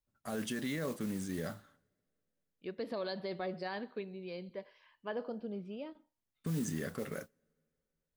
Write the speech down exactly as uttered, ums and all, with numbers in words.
Algeria o Tunisia? Io pensavo l'Azerbaigian, quindi niente. Vado con Tunisia? Tunisia, corretto.